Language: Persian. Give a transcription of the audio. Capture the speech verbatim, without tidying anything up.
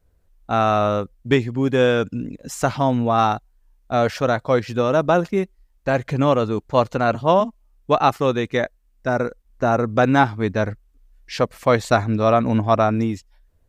بهبود سهام و شرکایش داره، بلکه در کنار از او پارتنرها و افرادی که در در به نحوی در شاپیفای سهم دارن اونها را نیز